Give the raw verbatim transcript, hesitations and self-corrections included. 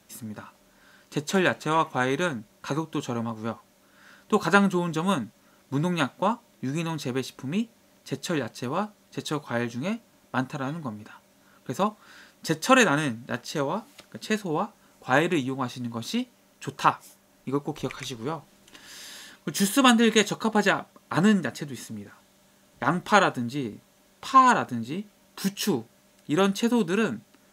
있습니다. 제철 야채와 과일은 가격도 저렴하고요. 또 가장 좋은 점은 무농약과 유기농 재배식품이 제철 야채와 제철 과일 중에 많다라는 겁니다. 그래서 제철에 나는 야채와 그러니까 채소와 과일을 이용하시는 것이 좋다. 이걸 꼭 기억하시고요. 주스 만들기에 적합하지 않은 야채도 있습니다. 양파라든지 파라든지 부추 이런 채소들은